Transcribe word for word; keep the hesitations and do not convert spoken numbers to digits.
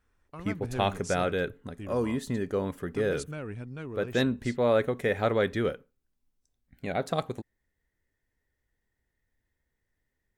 people talk about it like, oh, you just need to go and forgive. Mary had no but then people are like, okay, how do I do it? You know, I've talked with